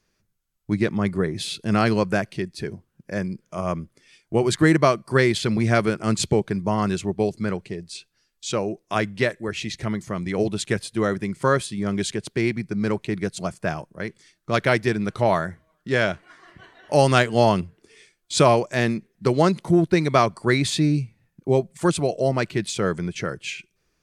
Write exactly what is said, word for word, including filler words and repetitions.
we get my Grace. And I love that kid too. And um, what was great about Grace, and we have an unspoken bond, is we're both middle kids. So I get where she's coming from. The oldest gets to do everything first. The youngest gets babied. The middle kid gets left out, right? Like I did in the car. Yeah. All night long. So, and the one cool thing about Gracie, well, first of all, all my kids serve in the church.